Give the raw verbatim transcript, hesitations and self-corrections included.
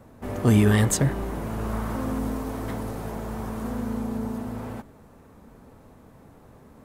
Will you answer?